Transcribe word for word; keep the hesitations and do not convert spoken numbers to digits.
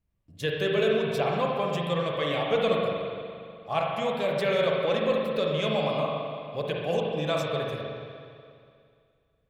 ଯେତେବେଳେ ମୁଁ ଯାନ ପଞ୍ଜୀକରଣ ପାଇଁ ଆବେଦନ କଲି, ଆର୍.ଟି.ଓ. କାର୍ଯ୍ୟାଳୟର ପରିବର୍ତ୍ତିତ ନିୟମମାନ ମୋତେ ବହୁତ ନିରାଶ କରିଥିଲା।